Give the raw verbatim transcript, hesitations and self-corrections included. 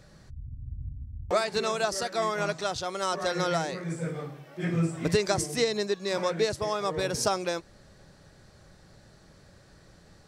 Right now, that second round of the clash, I'm not telling no lie. I think I'm staying in the name, but based on how I play the song them.